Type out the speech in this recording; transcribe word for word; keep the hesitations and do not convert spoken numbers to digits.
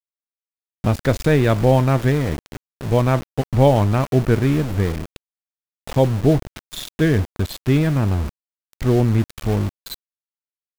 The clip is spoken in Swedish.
Man ska säga bana väg, bana, bana och bered väg. Ta bort stötestenarna från mitt folks